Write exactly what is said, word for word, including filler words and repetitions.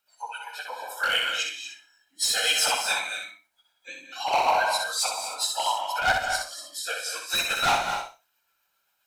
Pulling a typical phrase, you say something, then you pause, or someone responds back to something you said. So think about